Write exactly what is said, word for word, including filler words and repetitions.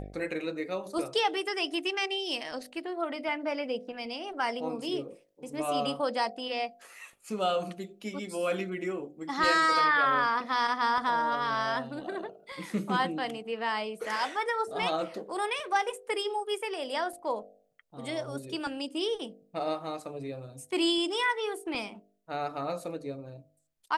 तूने ट्रेलर देखा उसका? उसकी अभी तो देखी थी मैंने, उसकी तो थोड़ी टाइम पहले देखी मैंने वाली कौन मूवी, सी? जिसमें सीडी खो वाह जाती है वाह, विक्की की वो कुछ। वाली वीडियो, विक्की एंड पता नहीं क्या नाम हाँ उसका। हाँ हाँ हाँ हाँ बहुत फनी थी भाई साहब, मतलब हाँ उसमें हाँ तो उन्होंने वाली स्त्री मूवी से ले लिया उसको, जो हाँ मुझे, उसकी मम्मी थी, हाँ हाँ समझ गया मैं। स्त्री नहीं आ गई उसमें। हाँ हाँ समझ गया मैं।